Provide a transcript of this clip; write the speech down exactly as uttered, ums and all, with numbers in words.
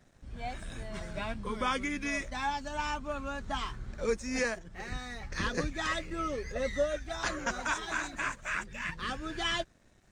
Yes, sir. Obagidi. Darasara promoter. O ti yẹ. Abuja do. Eko jolly. Abuja.